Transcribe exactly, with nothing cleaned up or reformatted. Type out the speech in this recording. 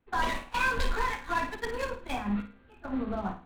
And the credit card for the newsstand. Get the look.